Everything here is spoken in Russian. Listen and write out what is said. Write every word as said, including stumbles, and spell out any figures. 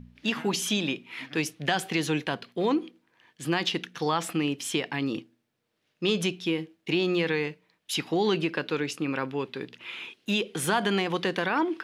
их усилий. То есть даст результат он, значит классные все они. Медики, тренеры, психологи, которые с ним работают. И заданная вот эта рамка,